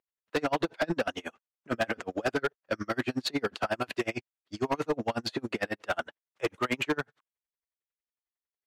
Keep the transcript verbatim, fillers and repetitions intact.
They all depend on you. No matter the weather, emergency, or time of day, you're the ones who get it done. At Grainger,